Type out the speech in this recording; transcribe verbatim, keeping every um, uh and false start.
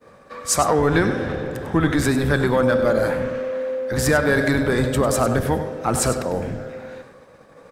ሳኦልም ሁሉ ጊዜ ይፈልገው ነበር እግዚአብሔር ግን በእጁ አሳልፎ አልሰጠውም